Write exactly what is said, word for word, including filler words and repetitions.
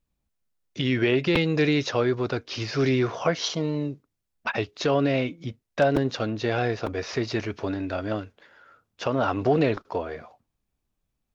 이 외계인들이 저희보다 기술이 훨씬 발전해 있다는 전제하에서 메시지를 보낸다면 저는 안 보낼 거예요.